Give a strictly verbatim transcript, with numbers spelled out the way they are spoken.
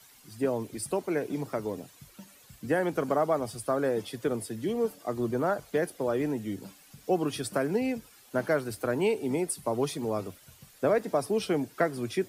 сделан из тополя и махагона. Диаметр барабана составляет четырнадцать дюймов, а глубина пять с половиной дюймов. Обручи стальные, на каждой стороне имеется по восемь лагов. Давайте послушаем, как звучит